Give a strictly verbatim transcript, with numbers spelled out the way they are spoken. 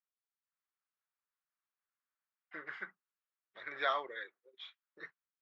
مع إن دي عورة يعني ماشي.